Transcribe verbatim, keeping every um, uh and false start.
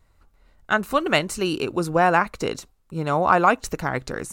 And fundamentally, it was well acted. You know, I liked the characters.